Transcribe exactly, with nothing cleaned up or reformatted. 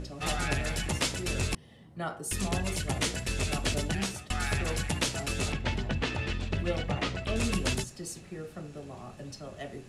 Not the smallest vitamin, not the least stroke of alcohol will by any means disappear from the law until everything